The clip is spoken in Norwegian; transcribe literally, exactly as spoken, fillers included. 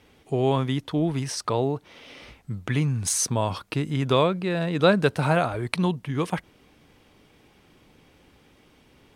Og vi to, vi skal blindsmake i dag, Idar. Dette her er jo ikke noe du har vært